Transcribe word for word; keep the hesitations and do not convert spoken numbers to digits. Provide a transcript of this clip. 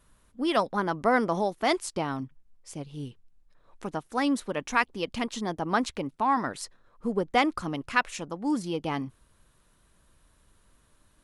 "We don't want to burn the whole fence down," said he, "for the flames would attract the attention of the Munchkin farmers, who would then come and capture the Woozy again."